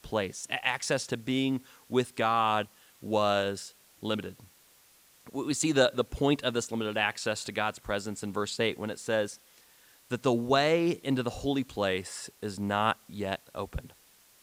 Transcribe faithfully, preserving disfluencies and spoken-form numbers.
place. Access to being with God was limited. We see the, the point of this limited access to God's presence in verse eight when it says that the way into the holy place is not yet opened.